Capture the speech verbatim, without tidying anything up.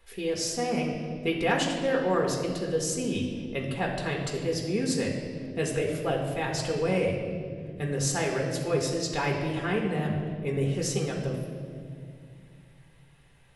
Phias sang, they dashed their oars into the sea and kept time to his music as they fled fast away. And the sirens' voices died behind them in the hissing of the